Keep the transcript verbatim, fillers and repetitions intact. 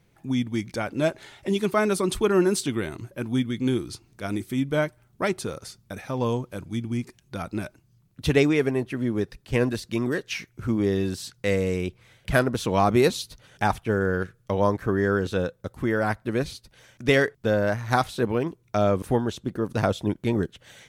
weed week dot net, and you can find us on Twitter and Instagram at weedweeknews. Got any feedback? Write to us at hello at weed week dot net. Today we have an interview with Candace Gingrich, who is a cannabis lobbyist after a long career as a, a queer activist. They're the half-sibling of former Speaker of the House Newt Gingrich.